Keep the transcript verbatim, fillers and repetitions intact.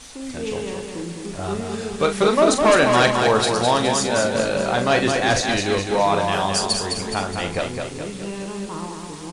potential. Um, but for the most part in my course, as long as uh, I might just ask you to do a broad analysis where you can kind of make up